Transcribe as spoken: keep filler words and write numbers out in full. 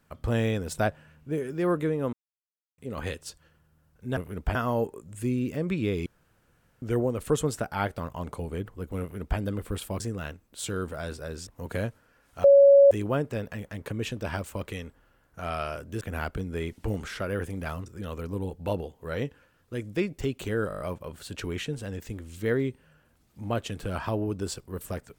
a plane, this, that. They, they were giving them, you know, hits. Now, now the N B A, they're one of the first ones to act on, on COVID. Like when, when the pandemic first fucked Disneyland, serve as, as okay. Uh, they went and, and, and commissioned to have fucking, uh, this can happen. They, boom, shut everything down. You know, their little bubble, right? Like they take care of, of situations and they think very much into how would this reflect